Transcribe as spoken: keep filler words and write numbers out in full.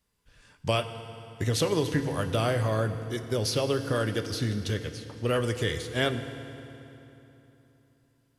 But because some of those people are die-hard, they'll sell their car to get the season tickets, whatever the case. And